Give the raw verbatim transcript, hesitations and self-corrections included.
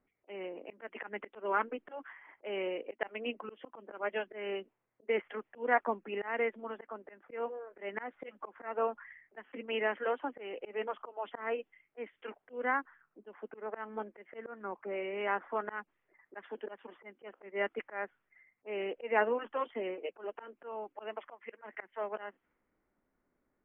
eh, en prácticamente todo ámbito, eh, e tamén incluso con traballos de, de estructura, con pilares, muros de contención, drenaxe, encofrado das primeiras losas, e, e vemos como xa hai estructura do futuro Gran Montecelo no que é a zona das futuras urgencias pediátricas eh, e de adultos, e, e polo tanto podemos confirmar que as obras